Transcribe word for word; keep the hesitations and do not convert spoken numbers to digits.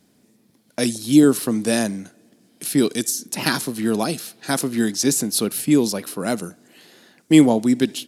a year from then, feel it's, it's half of your life, half of your existence, so it feels like forever. Meanwhile, we've been